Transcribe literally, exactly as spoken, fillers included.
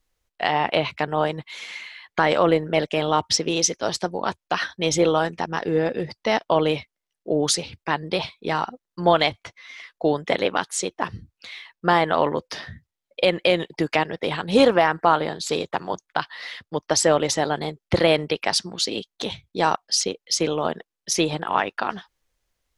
ää, ehkä noin, tai olin melkein lapsi viisitoista vuotta, niin silloin tämä Yöyhtiö oli uusi bändi ja monet kuuntelivat sitä. Mä en ollut, en, en tykännyt ihan hirveän paljon siitä, mutta, mutta se oli sellainen trendikäs musiikki ja si, silloin siihen aikaan.